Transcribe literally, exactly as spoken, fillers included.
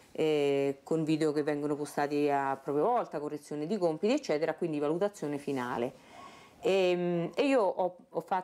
eh, con video che vengono postati a propria volta, correzione di compiti eccetera, quindi valutazione finale. E, e io ho, ho fatto